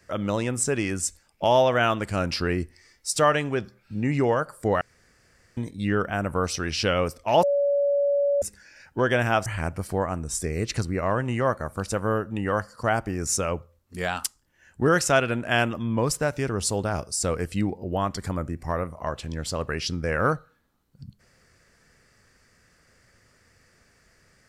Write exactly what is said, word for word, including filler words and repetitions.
a million cities all around the country, starting with New York for year anniversary shows. All we're going to have had before on the stage because we are in New York, our first ever New York Crappies. So yeah, we're excited. And, and most of that theater is sold out. So if you want to come and be part of our ten year celebration there,